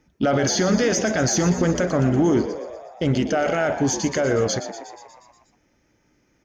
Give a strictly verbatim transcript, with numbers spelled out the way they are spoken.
La versión de esta canción cuenta con Wood en guitarra acústica de doce cuerdas.